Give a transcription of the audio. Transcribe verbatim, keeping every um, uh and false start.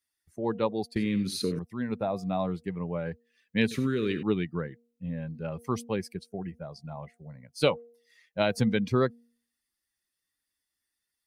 four doubles teams, over three hundred thousand dollars given away. I mean, it's really, really great. And uh, first place gets forty thousand dollars for winning it. So uh, it's in Ventura,